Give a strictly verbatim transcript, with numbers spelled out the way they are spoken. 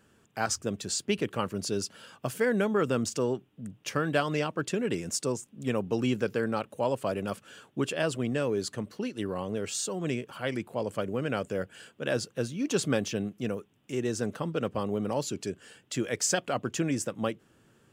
ask them to speak at conferences, a fair number of them still turn down the opportunity and still, you know, believe that they're not qualified enough, which, as we know, is completely wrong. There are so many highly qualified women out there. But as as you just mentioned, you know, it is incumbent upon women also to to accept opportunities that might